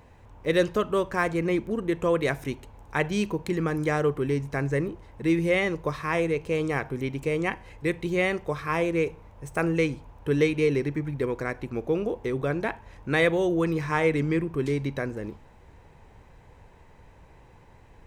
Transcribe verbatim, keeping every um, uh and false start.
eɗen toɗɗo kaaje nayyi ɓurɗe towde Afrique adi ko Kilimanjaro to leydi Tanzanie, rewi hen ko hayre Kenya to leydi Kenya, retti hen ko hayre Stanley to leyɗele République démocratique mo Congo e Uganda, nayabo woni hayre Meru to leydi Tanzanie.